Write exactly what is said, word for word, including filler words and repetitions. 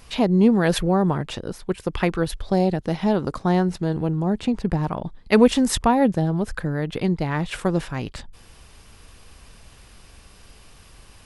which had numerous war marches, which the pipers played at the head of the clansmen when marching to battle, and which inspired them with courage and dash for the fight.